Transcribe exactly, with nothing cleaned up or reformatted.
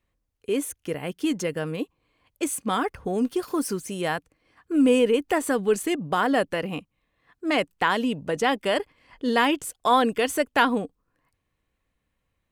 اس کرایے کی جگہ میں اسمارٹ ہوم کی خصوصیات میرے تصور سے بالاتر ہیں۔ میں تالی بجا کر لائٹس آن کر سکتا ہوں